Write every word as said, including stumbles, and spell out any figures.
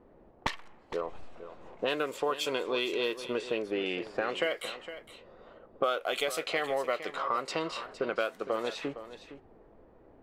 And unfortunately, it's missing the soundtrack. But I guess I care more about the content than about the bonus fee.